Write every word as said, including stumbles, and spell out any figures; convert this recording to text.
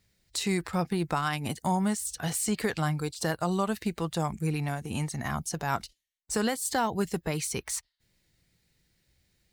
to property buying. It's almost a secret language that a lot of people don't really know the ins and outs about. So let's start with the basics.